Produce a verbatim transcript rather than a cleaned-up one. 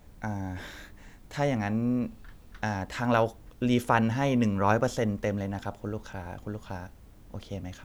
อ่าถ้าอย่างนั้นอ่าทางเรารีฟันให้ หนึ่งร้อยเปอร์เซ็นต์ เต็มเลยนะครับคุณลูกค้าคุณลูกค้าโอเคไหมครับ